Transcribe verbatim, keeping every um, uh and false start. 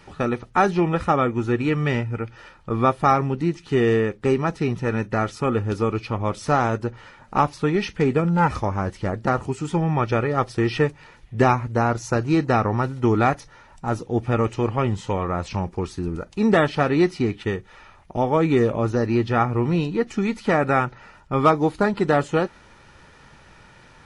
مختلف از جمله خبرگزاری مهر و فرمودید که قیمت اینترنت در سال هزار و چهارصد افزایش پیدا نخواهد کرد. در خصوص اون ماجرای افزایش ده درصدی درآمد دولت از اپراتورها این سوال را از شما پرسیده بودن. این در شرایطیه که آقای آذری جهرومی یه توییت کردن و گفتن که در صورت